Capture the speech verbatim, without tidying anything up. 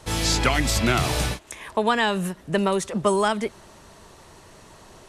starts now. Well, one of the most beloved